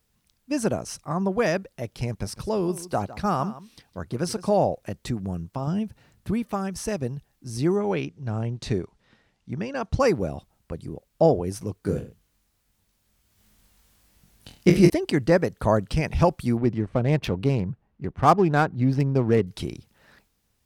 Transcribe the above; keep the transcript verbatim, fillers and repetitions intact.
Visit us on the web at campus clothes dot com or give us a call at two one five, three five seven, zero eight nine two. You may not play well, but you will always look good. If you think your debit card can't help you with your financial game, you're probably not using the red key.